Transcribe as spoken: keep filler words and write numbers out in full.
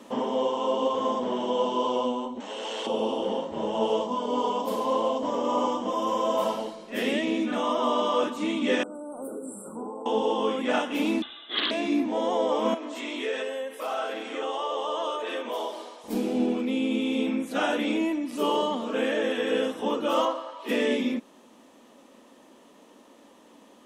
ای ناجی او یقین، ای منجی فریاد ما، خونین ترین زهر خدا، ای